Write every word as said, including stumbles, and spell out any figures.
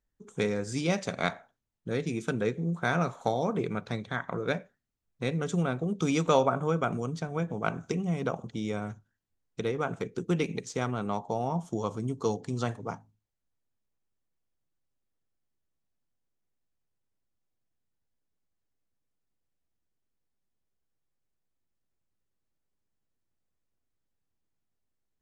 về gi ét chẳng hạn. Đấy thì cái phần đấy cũng khá là khó để mà thành thạo được đấy. Thế nói chung là cũng tùy yêu cầu bạn thôi, bạn muốn trang web của bạn tĩnh hay động thì à, cái đấy bạn phải tự quyết định để xem là nó có phù hợp với nhu cầu kinh doanh của bạn.